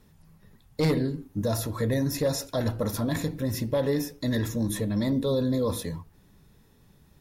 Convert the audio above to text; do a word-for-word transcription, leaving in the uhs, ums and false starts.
Él da sugerencias a los personajes principales en el funcionamiento del negocio.